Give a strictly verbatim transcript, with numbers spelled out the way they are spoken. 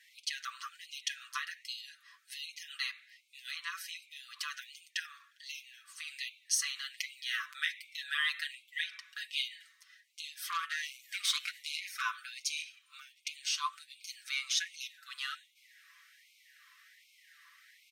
cho Tổng thống Donald Trump tại đắc cử với thân đẹp, người đã phiếu biểu cho Tổng thống Trump lên viên kịch xây nên căn nhà Make America Great Again. Từ Florida, tiến sĩ kinh tế Phạm Đội Chi, một trong số mười bốn thành viên sáng lập của nhóm.